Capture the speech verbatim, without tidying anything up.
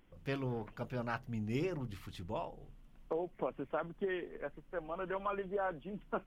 pelo Campeonato Mineiro de Futebol? Opa, você sabe que essa semana deu uma aliviadinha